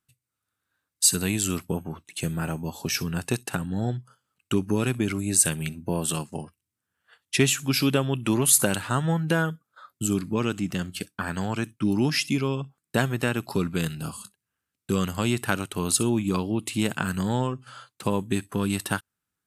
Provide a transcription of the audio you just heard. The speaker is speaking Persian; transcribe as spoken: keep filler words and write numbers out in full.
صدای زوربا بود که مرا با خشونت تمام دوباره به روی زمین باز آورد. چشم گشودم و درست در همان دم زوربا را دیدم که انار درشتی را دم در کلبه انداخت. دانهای تر و تازه و یاقوتی انار تا به پای تخت